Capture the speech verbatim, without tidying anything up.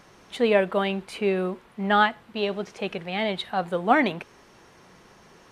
actually are going to not be able to take advantage of the learning.